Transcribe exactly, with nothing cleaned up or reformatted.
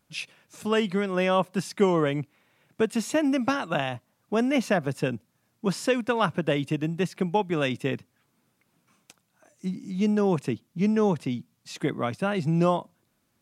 flagrantly after scoring, but to send him back there when this Everton was so dilapidated and discombobulated, you're naughty. You're naughty, scriptwriter. That is not